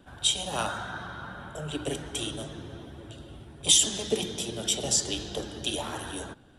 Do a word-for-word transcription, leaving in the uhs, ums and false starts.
c'era un librettino e sul librettino c'era scritto diario.